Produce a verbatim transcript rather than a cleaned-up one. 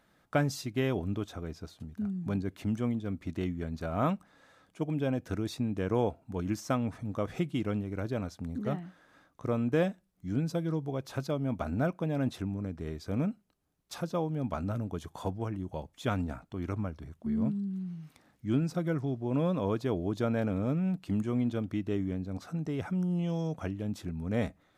약간씩의 온도차가 있었습니다. 음. 먼저 김종인 전 비대위원장 조금 전에 들으신 대로 뭐 일상과 회기 이런 얘기를 하지 않았습니까? 네. 그런데 윤석열 후보가 찾아오면 만날 거냐는 질문에 대해서는 찾아오면 만나는 거지 거부할 이유가 없지 않냐 또 이런 말도 했고요. 음. 윤석열 후보는 어제 오전에는 김종인 전 비대위원장 선대위 합류 관련 질문에